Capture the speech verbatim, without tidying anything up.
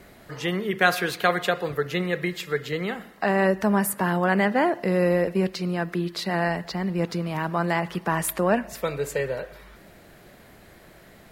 Virginia, he pastors Calvary Chapel in Virginia Beach, Virginia. Uh, Thomas Powell a neve, ő Virginia Beach-en, Virginiában lelkipásztor. It's fun to say that.